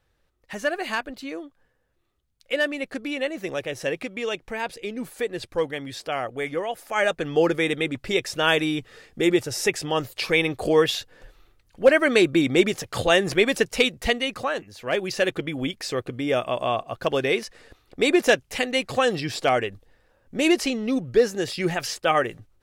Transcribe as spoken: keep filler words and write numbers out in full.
Has that ever happened to you? And I mean, it could be in anything, like I said. It could be like perhaps a new fitness program you start where you're all fired up and motivated, maybe P X ninety, maybe it's a six-month training course, whatever it may be. Maybe it's a cleanse, maybe it's a ten-day cleanse, right? We said it could be weeks or it could be a, a, a couple of days. Maybe it's a ten-day cleanse you started. Maybe it's a new business you have started.